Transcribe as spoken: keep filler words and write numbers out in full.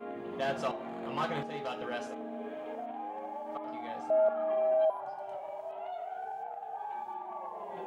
That's all. I'm not going to tell you about the rest of it. Fuck you guys.